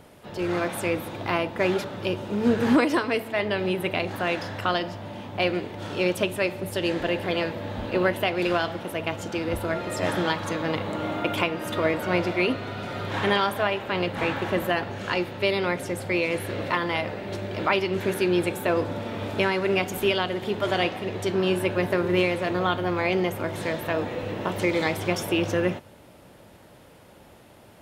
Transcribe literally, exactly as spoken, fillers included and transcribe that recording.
Doing the orchestra is uh, great. It, the more time I spend on music outside college, um, it takes away from studying, but it kind of it works out really well because I get to do this orchestra as an elective and it, it counts towards my degree. And then also I find it great because uh, I've been in orchestras for years and uh, I didn't pursue music, so you know I wouldn't get to see a lot of the people that I did music with over the years, and a lot of them are in this orchestra, so that's really nice to get to see each other.